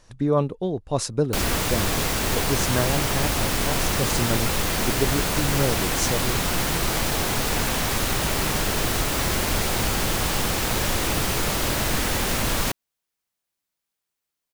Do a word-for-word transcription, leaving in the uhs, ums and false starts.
beyond all possibility of doubt that this man had by false testimony deliberately murdered several people.